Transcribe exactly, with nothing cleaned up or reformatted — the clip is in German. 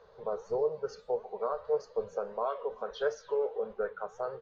Er war Sohn des Prokurators von San Marco Francesco und der Cassandra